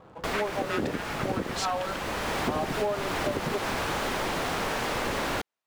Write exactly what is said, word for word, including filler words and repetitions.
four hundred forty power, uh, four hundred twenty